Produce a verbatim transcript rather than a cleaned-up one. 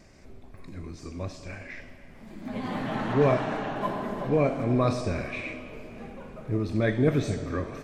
It was the mustache. What? What a mustache. It was magnificent growth.